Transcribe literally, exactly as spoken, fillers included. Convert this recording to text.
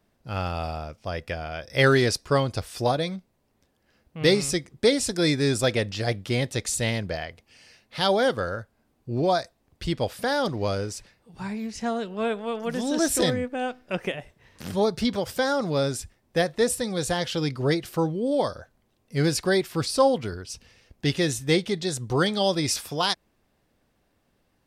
uh, like uh, areas prone to flooding. Mm-hmm. Basic, basically, there's like a gigantic sandbag. However, what people found was... Why are you telling... What, what, what is listen, this story about? Okay. What people found was that this thing was actually great for war. It was great for soldiers because they could just bring all these flat